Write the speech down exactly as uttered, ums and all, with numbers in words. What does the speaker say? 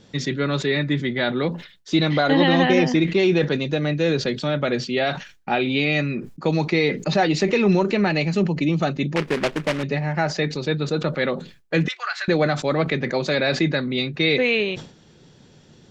principio no sé identificarlo. Sin embargo, tengo que decir que independientemente del sexo me parecía alguien como que, o sea, yo sé que el humor que maneja es un poquito infantil porque prácticamente es jaja, sexo, sexo, sexo, pero el tipo lo hace de buena forma que te causa gracia y también que Sí,